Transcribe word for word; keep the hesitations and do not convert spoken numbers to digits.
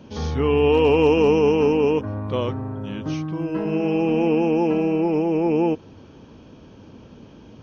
Все так ничтожно.